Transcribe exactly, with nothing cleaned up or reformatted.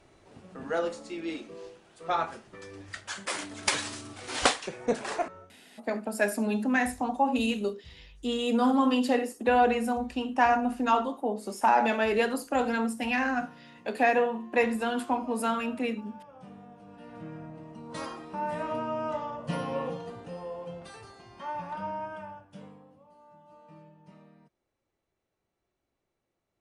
from Relics T V. It's popping. É um processo muito mais concorrido e normalmente eles priorizam quem está no final do curso, sabe? A maioria dos programas tem a... Eu quero previsão de conclusão entre...